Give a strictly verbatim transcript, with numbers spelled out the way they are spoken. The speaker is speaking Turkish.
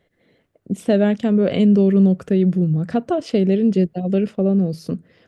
Severken böyle en doğru noktayı bulmak. Hatta şeylerin cezaları falan olsun.